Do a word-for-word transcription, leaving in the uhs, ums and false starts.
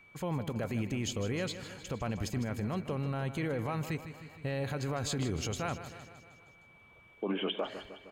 με τον καθηγητή Ιστορίας στο Πανεπιστήμιο Αθηνών, τον κύριο Ευάνθη ε, Χατζηβασιλείου. Σωστά? Πολύ σωστά.